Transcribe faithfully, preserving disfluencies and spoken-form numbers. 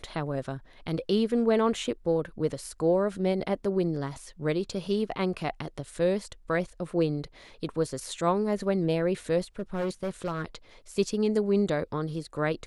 however, and even when on shipboard with a score of men at the windlass, ready to heave anchor at the first breath of wind, it was as strong as when Mary first proposed their flight, sitting in the window on his great